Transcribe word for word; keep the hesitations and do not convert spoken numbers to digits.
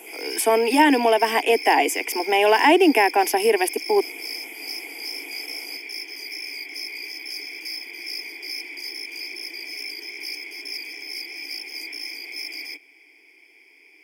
se on jäänyt mulle vähän etäiseksi, mutta me ei olla äidinkään kanssa hirveästi puhuttu.